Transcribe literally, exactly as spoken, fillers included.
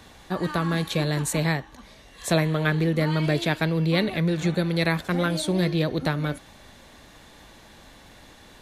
utama Jalan Sehat. Selain mengambil dan membacakan undian, Emil juga menyerahkan langsung hadiah utama